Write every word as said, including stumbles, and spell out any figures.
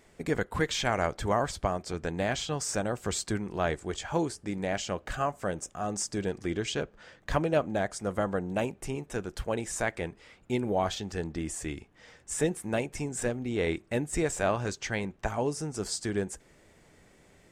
I give a quick shout out to our sponsor, the National Center for Student Life, which hosts the National Conference on Student Leadership coming up next November nineteenth to the twenty-second in Washington, D C Since nineteen seventy-eight, N C S L has trained thousands of students